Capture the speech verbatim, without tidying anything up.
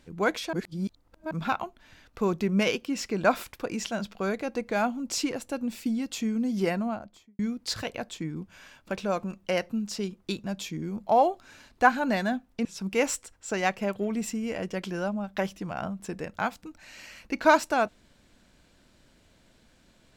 workshop i København på Det Magiske Loft på Islands Brygge. Det gør hun tirsdag den fireogtyvende januar tyve treogtyve fra klokken atten til enogtyve. Og der har Nanna som gæst, så jeg kan roligt sige, at jeg glæder mig rigtig meget til den aften. Det koster